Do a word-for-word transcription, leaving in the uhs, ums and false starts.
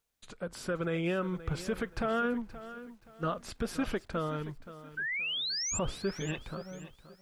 at seven a.m. Pacific time, not specific time, Pacific time.